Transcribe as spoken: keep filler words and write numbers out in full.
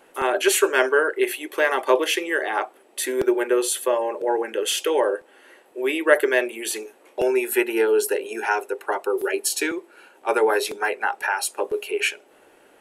Uh, just remember, if you plan on publishing your app to the Windows Phone or Windows Store, we recommend using only videos that you have the proper rights to. Otherwise, you might not pass publication.